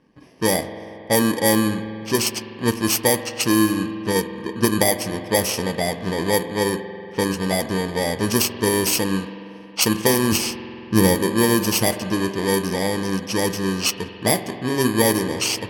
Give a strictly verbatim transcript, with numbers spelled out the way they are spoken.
Yeah, and um, just with respect to the, the getting back to the question about, you know, what, what things we're not doing well, there's just, there's some, some things, you know, that really just have to do with the way the Army judges, the, not the, really readiness.